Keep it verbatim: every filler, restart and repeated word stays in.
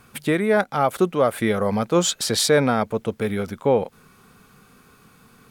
Ευκαιρία αυτού του αφιερώματος σε σένα από το περιοδικό